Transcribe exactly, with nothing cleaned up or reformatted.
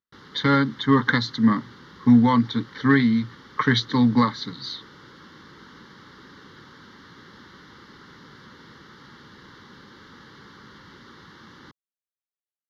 turned to a customer who wanted three crystal glasses.